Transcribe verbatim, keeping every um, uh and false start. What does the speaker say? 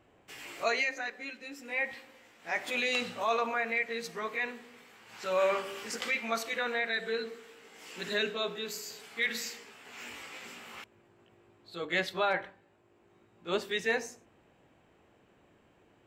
Oh yes, I built this net. Actually, all of my net is broken. So it's a quick mosquito net I built with the help of these kids. So guess what? Those fishes,